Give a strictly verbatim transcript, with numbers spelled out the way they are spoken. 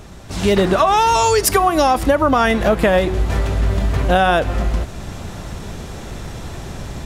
Get it. Oh, it's going off. Never mind. Okay. Uh...